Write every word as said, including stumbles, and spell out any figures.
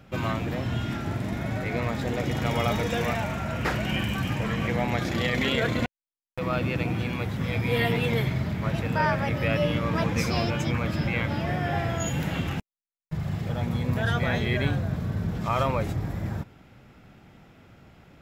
तो मांग रहे हैं। देखिए माशाल्लाह कितना बड़ा कछुआ, और इनके पास मछलियाँ भी हैं। उसके बाद ये रंगीन मछलियाँ भी हैं माशाल्लाह कितनी प्यारी हैं। और वो देखिए उधर भी मछलियाँ, रंगीन मछलियाँ ये रही। आ रहा हूँ भाई।